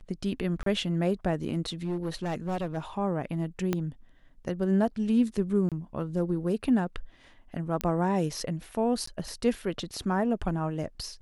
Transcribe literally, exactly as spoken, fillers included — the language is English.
The deep impression made by the interview was like that of a horror in a dream that will not leave the room, although we waken up and rub our eyes and force a stiff rigid smile upon our lips.